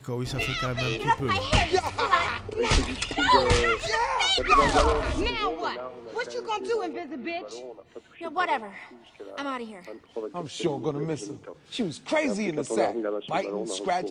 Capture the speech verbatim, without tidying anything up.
Oui, ça fait quand même un petit peu. Now what? What you gonna do, invisible bitch? Yeah, whatever. I'm out of here. I'm sure gonna miss her. She was crazy in the sack, biting, scratching.